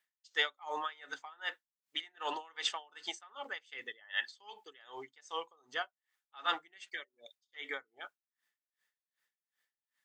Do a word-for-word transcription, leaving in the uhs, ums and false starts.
İşte yok Almanya'dır falan hep bilinir, o Norveç falan, oradaki insanlar da hep şeydir yani. Yani soğuktur yani, o ülke soğuk olunca adam güneş görmüyor, şey görmüyor.